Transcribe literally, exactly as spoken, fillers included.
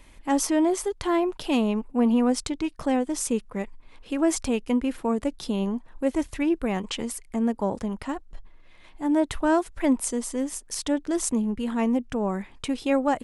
As soon as the time came when he was to declare the secret, he was taken before the king with the three branches and the golden cup. And the twelve princesses stood listening behind the door to hear what